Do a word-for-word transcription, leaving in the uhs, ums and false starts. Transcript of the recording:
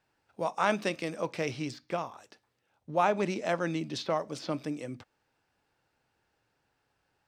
Well, I'm thinking, okay, he's God. Why would he ever need to start with something imperfect?